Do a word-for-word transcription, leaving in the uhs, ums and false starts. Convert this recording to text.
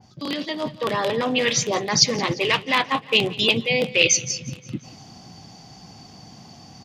Estudios de doctorado en la Universidad Nacional de La Plata, pendiente de tesis.